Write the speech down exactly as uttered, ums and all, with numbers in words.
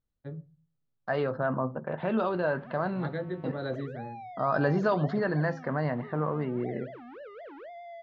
فاهم؟ ايوه فاهم قصدك، حلو قوي ده كمان. الحاجات دي بتبقى لذيذة يعني. اه لذيذه ومفيده للناس كمان، يعني حلو قوي.